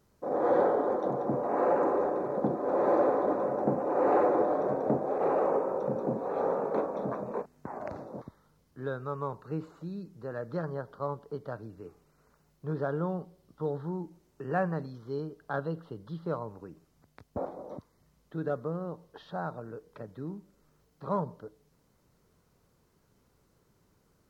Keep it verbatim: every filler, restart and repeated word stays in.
Le moment précis de la dernière trempe est arrivé. Nous allons, pour vous, l'analyser avec ses différents bruits. Tout d'abord, Charles Cadou trempe.